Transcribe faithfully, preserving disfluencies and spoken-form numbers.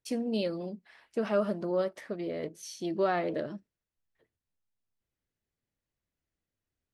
精灵，就还有很多特别奇怪的。